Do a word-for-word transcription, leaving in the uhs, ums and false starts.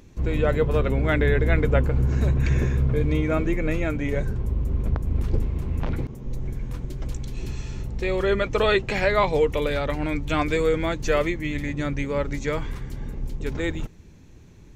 तो जाके पता लगूगा घंटे डेढ़ घंटे तक नींद आती कि नहीं आती है। तो उरे मित्रों एक हैगा होटल यार, हुण जांदे होए मैं चाह भी पी ली, जांदी वार दी चाह जद्दे दी।